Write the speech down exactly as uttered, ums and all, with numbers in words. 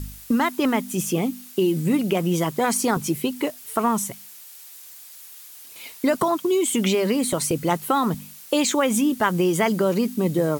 mathématicien et vulgarisateur scientifique français. Le contenu suggéré sur ces plateformes est choisi par des algorithmes de